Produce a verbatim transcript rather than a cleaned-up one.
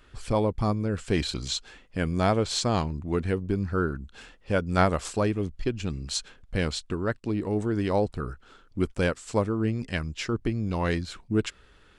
fell upon their faces, and not a sound would have been heard, had not a flight of pigeons passed directly over the altar, with that fluttering and chirping noise which